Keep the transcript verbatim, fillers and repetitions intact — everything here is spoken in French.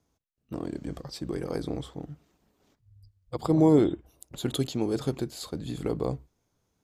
Non, il est bien parti, bah il a raison en soi. Après moi, euh, le seul truc qui m'embêterait peut-être ce serait de vivre là-bas.